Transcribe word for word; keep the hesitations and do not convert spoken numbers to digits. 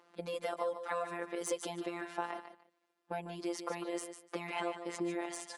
Indeed, the old proverb is again verified. Where need is greatest, there help is nearest.